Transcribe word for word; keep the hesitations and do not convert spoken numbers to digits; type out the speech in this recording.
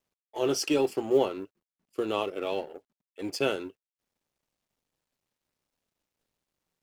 On a scale from one, for not at all, and ten,